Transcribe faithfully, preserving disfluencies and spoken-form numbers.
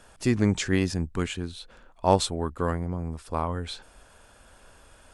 Seedling trees and bushes also were growing among the flowers.